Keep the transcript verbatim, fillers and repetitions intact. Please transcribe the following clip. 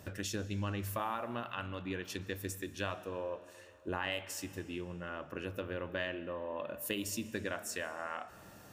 La crescita di Money Farm hanno di recente festeggiato la exit di un progetto davvero bello, Faceit, grazie a